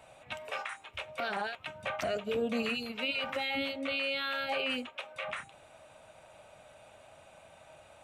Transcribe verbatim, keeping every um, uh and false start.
तगड़ी भी पहने आई